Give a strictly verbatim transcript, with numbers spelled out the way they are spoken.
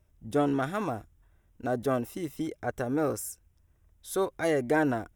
John Mahama na John Fifi Atta Mills so ayɛ Ghana